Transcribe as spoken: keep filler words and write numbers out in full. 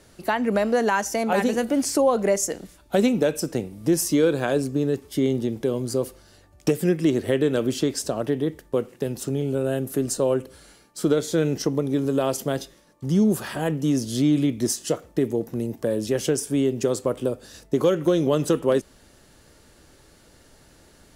You can't remember the last time batters have been so aggressive. I think that's the thing. This year has been a change in terms of, definitely Head and Abhishek started it, but then Sunil Narine, Phil Salt, Sudarshan, Shubman Gill the last match. You've had these really destructive opening pairs, Yashasvi and Jos Buttler. They got it going once or twice.